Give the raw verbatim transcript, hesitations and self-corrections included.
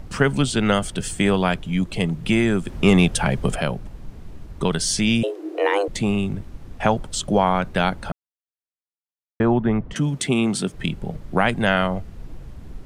privileged enough to feel like you can give any type of help, go to C nineteen help squad dot com. Building two teams of people right now.